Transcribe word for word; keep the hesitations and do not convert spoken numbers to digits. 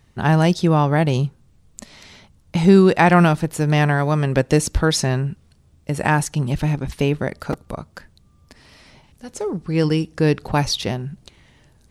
I like you already. Who, I don't know if it's a man or a woman, but this person is asking if I have a favorite cookbook. That's a really good question.